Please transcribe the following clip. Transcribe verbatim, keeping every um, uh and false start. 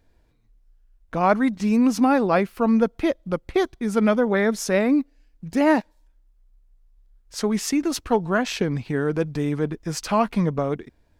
God redeems my life from the pit. The pit is another way of saying death. So we see this progression here that David is talking about